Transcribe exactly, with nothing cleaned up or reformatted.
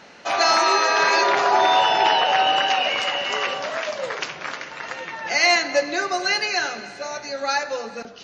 And the new millennium saw the arrivals of